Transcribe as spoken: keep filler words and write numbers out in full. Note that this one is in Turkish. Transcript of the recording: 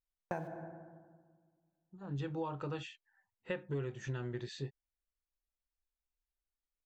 Bence bu arkadaş hep böyle düşünen birisi.